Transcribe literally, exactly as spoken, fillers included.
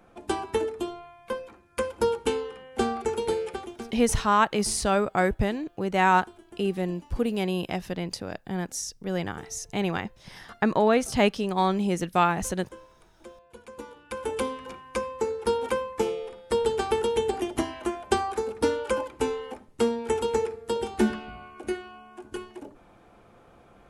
His heart is so open without even putting any effort into it, and it's really nice. Anyway, I'm always taking on his advice, and it's